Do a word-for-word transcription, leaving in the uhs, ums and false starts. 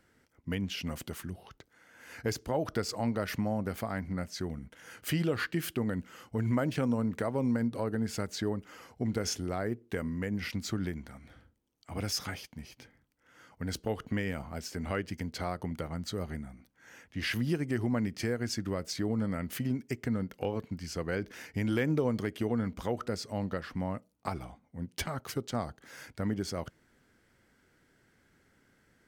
Menschen auf der Flucht. Es braucht das Engagement der Vereinten Nationen, vieler Stiftungen und mancher Non-Government-Organisation, um das Leid der Menschen zu lindern. Aber das reicht nicht. Und es braucht mehr als den heutigen Tag, um daran zu erinnern. Die schwierige humanitäre Situation an vielen Ecken und Orten dieser Welt, in Ländern und Regionen, braucht das Engagement aller und Tag für Tag, damit es auch